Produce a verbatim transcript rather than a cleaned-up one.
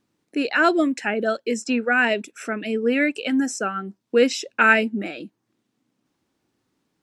The album title is derived from a lyric in the song "Wish I May".